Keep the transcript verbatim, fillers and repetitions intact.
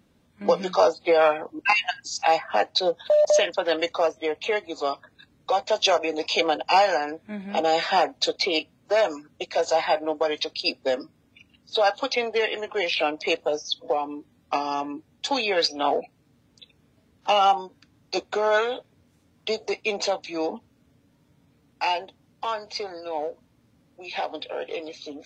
Mm-hmm. But because they're minors, I had to send for them because their caregiver got a job in the Cayman Island, mm-hmm. and I had to take them because I had nobody to keep them. So I put in their immigration papers from um, two years now. Um, the girl did the interview, and until now, we haven't heard anything